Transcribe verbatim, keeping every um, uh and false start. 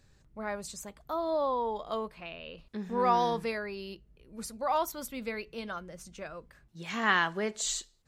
where I was just like, oh, okay. Mm-hmm. We're all very, we're, we're all supposed to be very in on this joke. Yeah, which